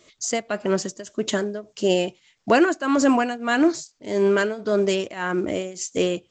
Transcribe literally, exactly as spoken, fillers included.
sepa, que nos está escuchando, que, bueno, estamos en buenas manos, en manos donde um, este,